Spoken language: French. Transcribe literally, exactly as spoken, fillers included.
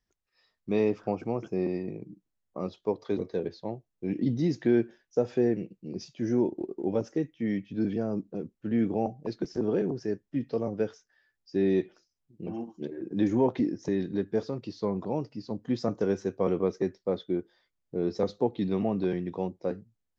Mais franchement, c'est un sport très intéressant. Euh, Ils disent que ça fait, si tu joues au au basket, tu, tu deviens euh, plus grand. Est-ce que c'est vrai ou c'est plutôt l'inverse? C'est euh, les joueurs qui, c'est les personnes qui sont grandes qui sont plus intéressées par le basket parce que euh, c'est un sport qui demande une grande taille.